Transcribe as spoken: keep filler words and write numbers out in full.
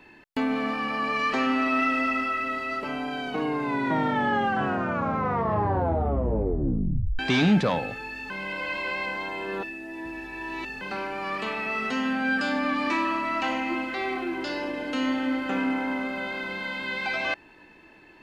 顶肘。